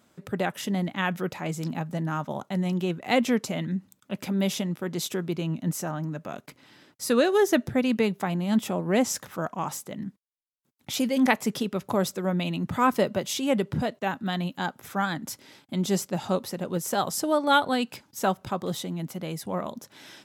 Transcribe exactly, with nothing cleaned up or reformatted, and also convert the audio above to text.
production and advertising of the novel, and then gave Edgerton a commission for distributing and selling the book. So it was a pretty big financial risk for Austen. She then got to keep, of course, the remaining profit, but she had to put that money up front in just the hopes that it would sell. So a lot like self-publishing in today's world.